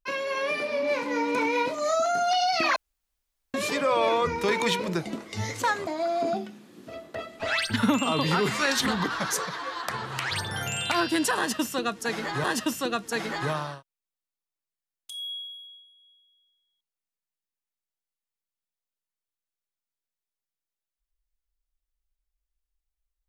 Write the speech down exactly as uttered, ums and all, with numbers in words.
싫어. 더 있고 싶은데. 삼. 아 위로 해주는 거야. 아 괜찮아졌어 갑자기. 괜찮아졌어 갑자기. 야.